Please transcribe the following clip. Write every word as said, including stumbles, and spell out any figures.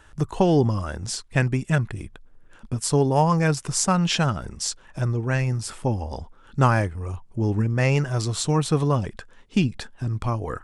The coal mines can be emptied, but so long as the sun shines and the rains fall, Niagara will remain as a source of light, heat, and power.